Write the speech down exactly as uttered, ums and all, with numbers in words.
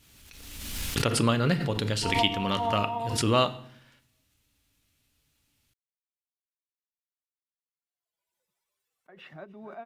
ふたつまえのねポッドキャストで聞いてもらったやつは